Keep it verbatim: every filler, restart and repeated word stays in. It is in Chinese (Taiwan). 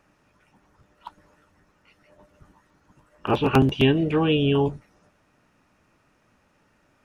可是很天真哟